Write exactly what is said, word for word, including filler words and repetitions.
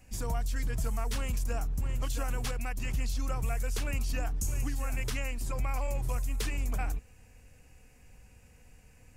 So I treat her to my wing stop. I'm trying to whip my dick and shoot off like a slingshot. We run the game, so my whole fucking team hot.